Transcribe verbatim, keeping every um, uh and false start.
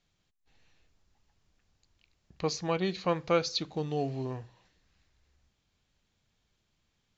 посмотреть фантастику новую